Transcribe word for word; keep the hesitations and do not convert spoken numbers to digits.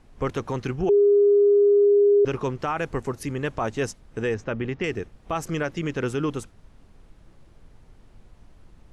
për të kontribuar ndërkombëtare për forcimin e paqes dhe stabilitetit. Pas miratimit të rezolutës